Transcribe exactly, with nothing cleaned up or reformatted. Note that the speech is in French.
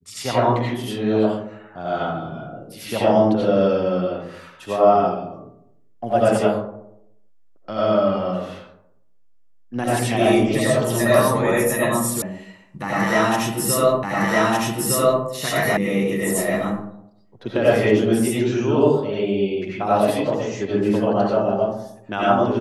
différentes cultures, euh, différentes, euh, tu vois, on va dire, euh, nationalités. Bagage, tout ça, bagage, tout ça, chaque année est différent. Tout à fait, je me disais toujours, et puis par la suite, en fait, je suis devenu formateur là-bas. Mais avant de